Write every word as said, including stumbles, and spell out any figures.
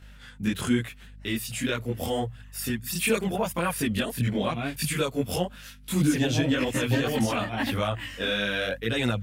des trucs, et si tu la comprends, c'est, si tu la comprends pas, c'est pas grave, c'est bien, c'est du bon rap. Ouais. Si tu la comprends, tout devient génial dans ta vie à ce moment-là, tu vois. Euh, et là, il y en a